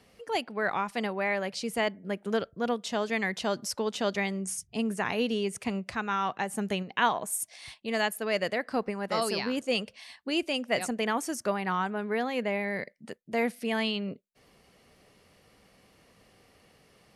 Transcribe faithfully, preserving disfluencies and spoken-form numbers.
I think like we're often aware, like she said, like little, little children or ch- school children's anxieties can come out as something else. You know, that's the way that they're coping with it. Oh, so yeah. we think, we think that yep. something else is going on when really they're, they're feeling